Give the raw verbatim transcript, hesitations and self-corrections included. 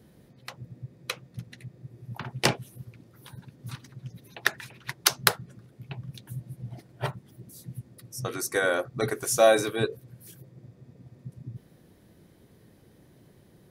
So I'm just gonna look at the size of it.